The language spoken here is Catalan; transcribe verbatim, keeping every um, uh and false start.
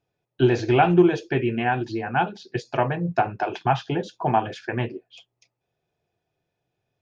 Les glàndules perineals i anals es troben tant als mascles com a les femelles.